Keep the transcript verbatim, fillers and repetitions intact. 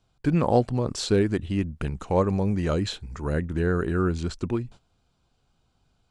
Didn't Altamont say that he had been caught among the ice and dragged there irresistibly?